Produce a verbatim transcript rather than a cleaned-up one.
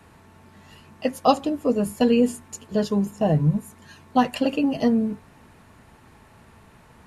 It's often for the silliest little things, like clicking in